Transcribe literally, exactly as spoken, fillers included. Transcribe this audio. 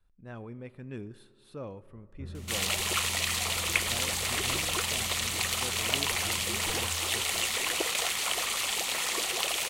Now we make a noose, so from a piece of rope,